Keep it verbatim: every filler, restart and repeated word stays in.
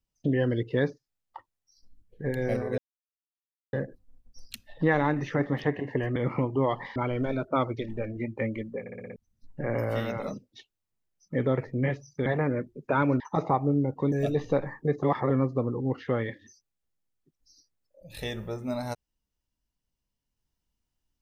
بيعمل أكياس. حلو. آه، يعني عندي شوية مشاكل في العمالة. الموضوع مع العمالة صعب جدا جدا جدا. اكيد آه، اه. إدارة الناس فعلا التعامل أصعب مما كنت لسه لسه بحاول أنظم الأمور شوية. خير باذن الله.